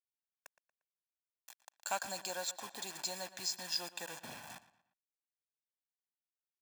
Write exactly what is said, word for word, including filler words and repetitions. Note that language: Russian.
как на гироскутере где написаны джокеры